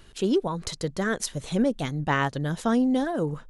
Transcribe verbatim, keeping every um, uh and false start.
She wanted to dance with him again bad enough, I know.